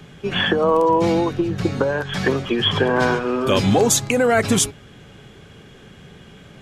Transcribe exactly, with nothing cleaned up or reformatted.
Show, he's the best in Houston. The most interactive